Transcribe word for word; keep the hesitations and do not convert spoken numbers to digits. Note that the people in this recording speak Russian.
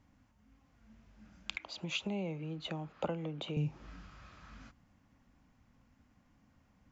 смешные видео про людей